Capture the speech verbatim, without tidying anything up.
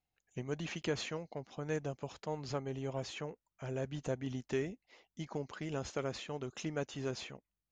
Les modifications comprenaient d'importantes améliorations à l'habitabilité, y compris l'installation de climatisation.